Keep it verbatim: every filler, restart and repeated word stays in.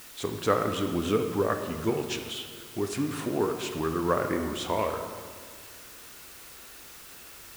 Sometimes it was up rocky gulches or through forest where the riding was hard.